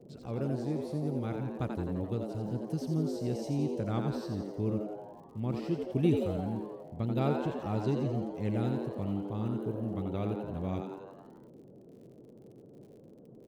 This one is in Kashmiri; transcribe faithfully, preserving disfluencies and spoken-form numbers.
اورنگزیب سٕنٛدِ مرنہٕ پتہٕ مغل سلطنتس منٛز سیٲسی تناوس سۭتۍ کوٚر مرشد قلی خانن بنگالچہِ آزٲدی ہُنٛد اعلان تہٕ پنُن پان کوٚرُن بنگالُک نواب۔